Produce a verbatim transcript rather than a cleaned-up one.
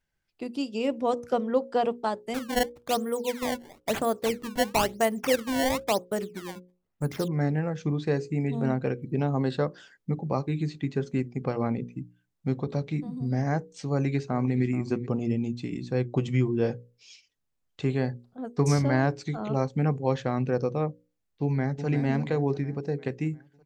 क्योंकि ये बहुत कम लोग कर पाते हैं। बहुत कम लोगों में ऐसा होता है कि जो बैक बेंचर भी है टॉपर भी है। मतलब मैंने ना शुरू से ऐसी इमेज बना हम्म। कर रखी थी ना हमेशा, मेरे को बाकी किसी टीचर्स की इतनी परवाह नहीं थी। मेरे को था कि हम्म। मैथ्स वाले के सामने मेरी इज्जत बनी रहनी चाहिए चाहे कुछ भी हो जाए। ठीक है। तो मैं अच्छा। मैथ्स की हाँ। क्लास में ना बहुत शांत रहता था। तो मैथ्स वाली मैम क्या बोलती थी पता है, कहती